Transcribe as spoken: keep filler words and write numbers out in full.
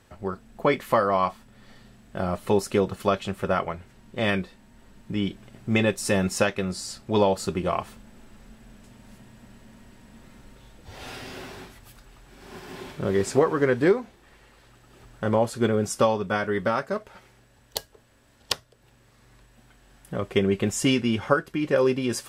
We're quite far off uh, full-scale deflection for that one. And the minutes and seconds will also be off. Okay, so what we're going to do, I'm also going to install the battery backup. Okay, and we can see the heartbeat L E D is